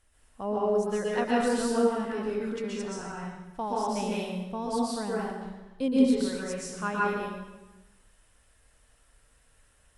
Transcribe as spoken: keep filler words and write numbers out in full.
Oh, was there ever so unhappy a creature as I? False name, false friend, in disgrace, hiding.